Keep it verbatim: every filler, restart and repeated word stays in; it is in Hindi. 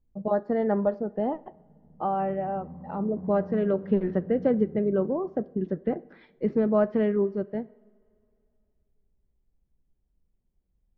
बहुत सारे नंबर्स होते हैं। और अ, हम लोग बहुत सारे लोग खेल सकते हैं, चाहे जितने भी लोग हो सब खेल सकते हैं। इसमें बहुत सारे रूल्स होते हैं।